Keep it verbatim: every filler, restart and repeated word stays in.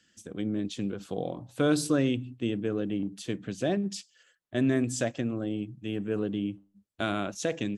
that we mentioned before. Firstly, the ability to present, and then secondly, the ability, uh, second,